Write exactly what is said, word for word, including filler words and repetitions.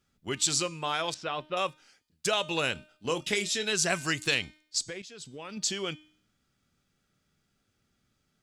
which is a mile south of Dublin. Location is everything. Spacious one, two, and